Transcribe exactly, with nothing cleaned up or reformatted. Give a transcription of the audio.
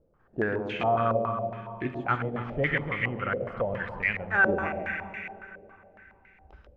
Yeah, it's, um, it's, I mean, it's taken from me, but I can still understand them. Um,